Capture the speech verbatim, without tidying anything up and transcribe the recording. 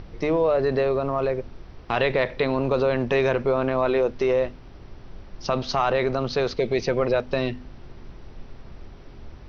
थी वो अजय देवगन वाले, हर एक एक्टिंग उनको जो एंट्री घर पे होने वाली होती है, सब सारे एकदम से उसके पीछे पड़ जाते हैं।